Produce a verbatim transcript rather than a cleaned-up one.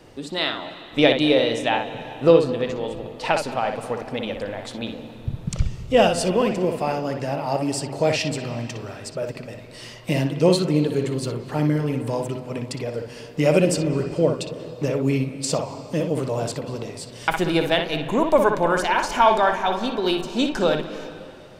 Now, the idea is that those individuals will testify before the committee at their next meeting. Yeah, so going through a file like that, obviously questions are going to arise by the committee. And those are the individuals that are primarily involved with putting together the evidence in the report that we saw over the last couple of days. After the event, a group of reporters asked Haugaard how he believed he could